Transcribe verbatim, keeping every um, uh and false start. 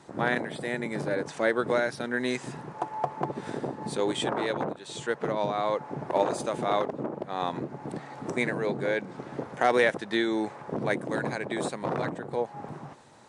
My understanding is that it's fiberglass underneath, so we should be able to just strip it all out, all the stuff out, um, clean it real good. Probably have to do, like, learn how to do some electrical